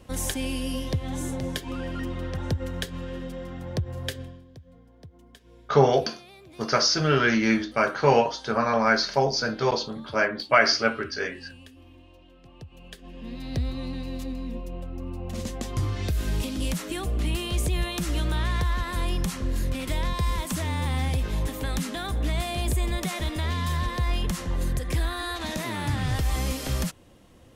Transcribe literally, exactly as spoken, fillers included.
Corp that are similarly used by courts to analyse false endorsement claims by celebrities.